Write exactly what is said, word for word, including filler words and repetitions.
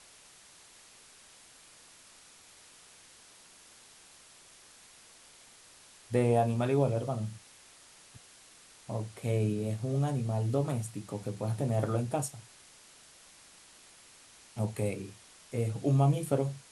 De animal igual, hermano. Ok, es un animal doméstico que puedas tenerlo en casa. Ok, es un mamífero.